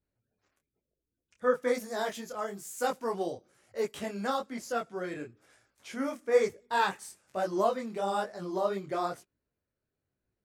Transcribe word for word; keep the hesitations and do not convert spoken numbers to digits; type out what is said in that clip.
Her faith and actions are inseparable. It cannot be separated. True faith acts by loving God and loving God's